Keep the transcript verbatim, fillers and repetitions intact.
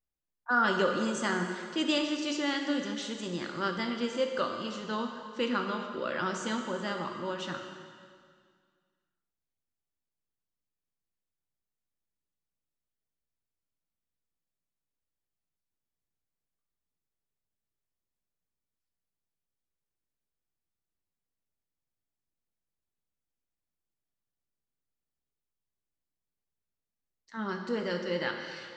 啊，有印象。这电视剧虽然都已经十几年了，但是这些梗一直都非常的火，然后鲜活在网络上。啊，对的对的。